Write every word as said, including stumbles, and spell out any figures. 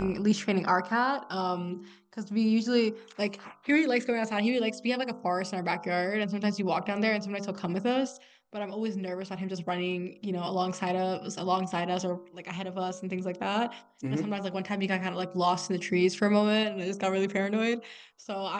leash training our cat. Um, because we usually like he really likes going outside. He really likes we have like a forest in our backyard, and sometimes we walk down there, and sometimes he'll come with us. But I'm always nervous about him just running, you know, alongside us, alongside us, or like ahead of us, and things like that. Mm-hmm. And sometimes, like one time, he got kind of like lost in the trees for a moment, and I just got really paranoid. So I,